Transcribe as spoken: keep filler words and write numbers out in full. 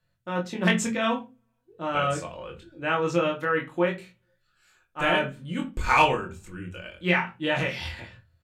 uh, two nights ago. Uh, That's solid. That was a uh, very quick. That uh, you powered through that. Yeah, yeah, yeah.